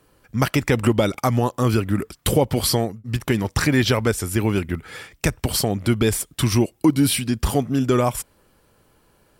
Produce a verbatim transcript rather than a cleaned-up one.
Market cap global à moins un virgule trois pour cent. Bitcoin en très légère baisse à zéro virgule quatre pour cent de baisse, toujours au-dessus des trente mille dollars.